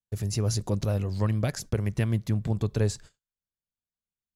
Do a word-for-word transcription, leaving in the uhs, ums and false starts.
defensivas en contra de los running backs. Permitían veintiuno punto tres